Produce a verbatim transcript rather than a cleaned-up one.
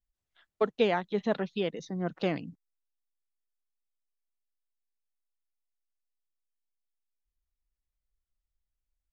¿Por qué? ¿A qué se refiere, señor Kevin?